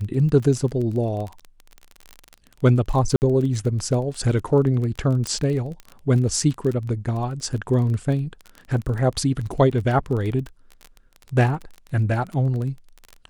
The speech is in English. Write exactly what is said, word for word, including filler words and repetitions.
and indivisible law. When the possibilities themselves had accordingly turned stale, when the secret of the gods had grown faint, had perhaps even quite evaporated, that, and that only,